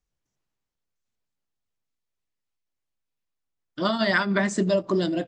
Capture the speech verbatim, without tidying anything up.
اه يا عم، بحس البلد كلها مراكب